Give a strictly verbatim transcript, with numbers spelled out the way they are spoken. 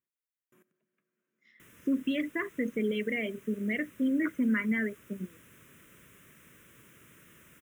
Su fiesta se celebra el primer fin de semana de junio.